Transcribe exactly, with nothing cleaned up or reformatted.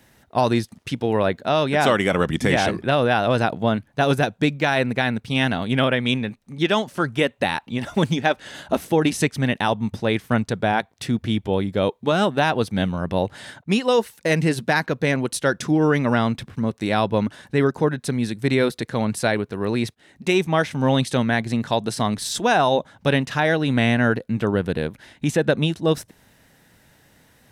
all these people were like, oh yeah, it's already got a reputation. Yeah, oh yeah, that was that one. That was that big guy and the guy on the piano. You know what I mean? And you don't forget that. You know, when you have a forty-six minute album played front to back, two people, you go, well, that was memorable. Meatloaf and his backup band would start touring around to promote the album. They recorded some music videos to coincide with the release. Dave Marsh from Rolling Stone magazine called the song swell, but entirely mannered and derivative. He said that Meatloaf's